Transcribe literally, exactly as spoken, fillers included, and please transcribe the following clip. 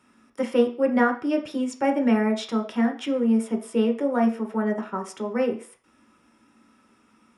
The fate would not be appeased by the marriage till Count Julius had saved the life of one of the hostile race.